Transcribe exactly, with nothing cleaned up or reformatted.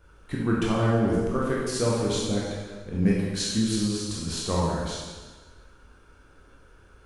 could retire with perfect self-respect and make excuses to the stars.